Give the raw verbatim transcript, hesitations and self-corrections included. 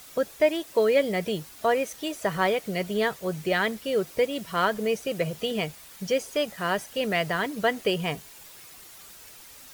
उत्तरी कोयल नदी और इसकी सहायक नदियाँ उद्यान के उत्तरी भाग में से बहती हैं, जिससे घास के मैदान बनते हैं।